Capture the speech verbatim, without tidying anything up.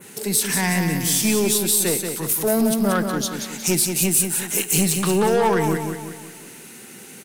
His hand and heals the sick, performs miracles, his, his, his glory